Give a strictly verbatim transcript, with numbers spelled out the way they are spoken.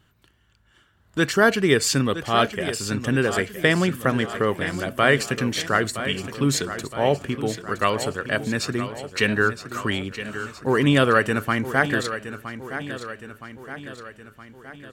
The Tragedy of Cinema the podcast is intended as a family-friendly program that by extension strives to be inclusive to all people regardless of their ethnicity, gender, creed, or any other identifying factors.